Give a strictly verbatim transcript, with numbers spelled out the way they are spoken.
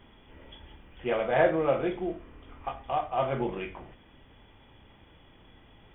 Si al vejelu l'ha ricu, ha rebut ricu.